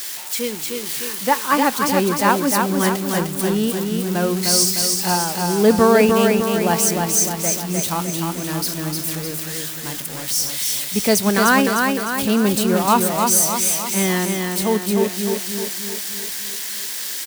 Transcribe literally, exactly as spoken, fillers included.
That, I have to tell you, that was one of the most uh, liberating lessons that you taught me when I was going through my divorce. Because when I came into your office and told you